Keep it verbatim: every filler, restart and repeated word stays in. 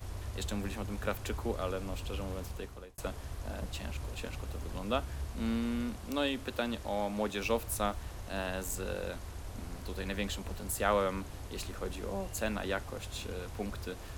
Jeszcze mówiliśmy o tym Krawczyku, ale no szczerze mówiąc w tej kolejce e, ciężko, ciężko to wygląda. Mm, no i pytanie o młodzieżowca e, z tutaj największym potencjałem, jeśli chodzi o cenę, jakość, punkty,